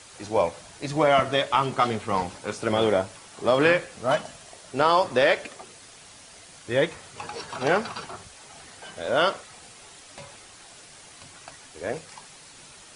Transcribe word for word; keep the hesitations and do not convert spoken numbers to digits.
as well. It's where the, I'm coming from, Extremadura. Lovely. Right. Now the egg. The egg. Yeah. Like that. Okay.